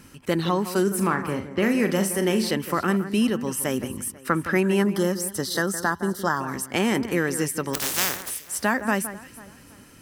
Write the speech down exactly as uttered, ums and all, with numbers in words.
Then Whole Foods Market. They're your destination for unbeatable savings. From premium gifts to show-stopping flowers and irresistible desserts. Start by...